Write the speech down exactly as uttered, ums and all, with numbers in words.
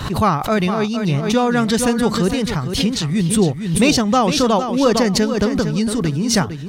计划二零二一年就要让这三座核电厂停止运作，没想到受到乌俄战争等等因素的影响，